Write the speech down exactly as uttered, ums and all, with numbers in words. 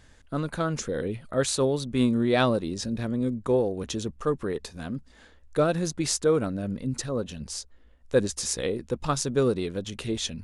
On the contrary, our souls being realities and having a goal which is appropriate to them, God has bestowed on them intelligence, that is to say, the possibility of education.